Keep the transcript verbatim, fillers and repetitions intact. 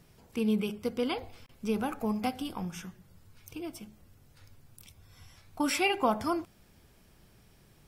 তিনি দেখতে পেলেন যে এবার কোনটা কি অংশ। ঠিক আছে, কোষের গঠন